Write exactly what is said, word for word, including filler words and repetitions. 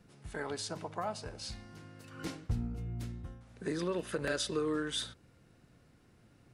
Fairly simple process. These little finesse lures